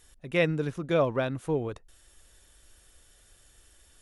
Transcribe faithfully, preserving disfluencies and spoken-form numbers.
Again the little girl ran forward.